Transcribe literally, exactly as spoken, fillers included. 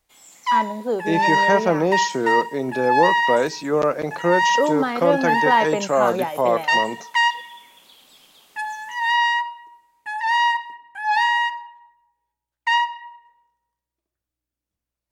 อ่านหนังสือพิมพ์ If you have an issue in the workplace, you are encouraged to contact the เอช อาร์ department.